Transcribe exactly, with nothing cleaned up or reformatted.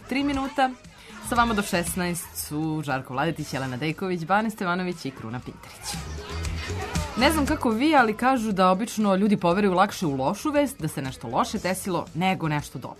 tri minuta. Sa vama do šesnaest su Žarko Vladetić, Jelena Dejković, Bane Stevanović i Kruna Pinterić. Ne znam kako vi, ali kažu da obično ljudi poveruju lakše u lošu vest, da se nešto loše desilo, nego nešto dobro.